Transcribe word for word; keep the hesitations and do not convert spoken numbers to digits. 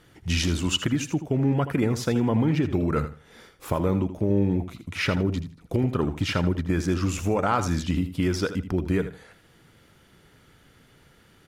de Jesus Cristo como uma criança em uma manjedoura, falando com o que chamou de, contra o que chamou de desejos vorazes de riqueza e poder.